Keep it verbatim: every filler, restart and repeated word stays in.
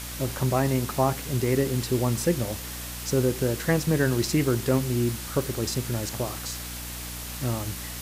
of combining clock and data into one signal so that the transmitter and receiver don't need perfectly synchronized clocks. Um,